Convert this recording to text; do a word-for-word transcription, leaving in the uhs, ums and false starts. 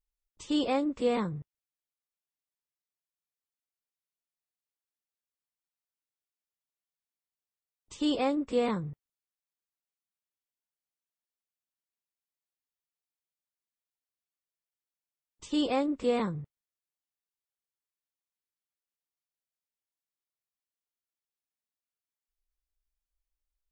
天亮。天亮。天亮。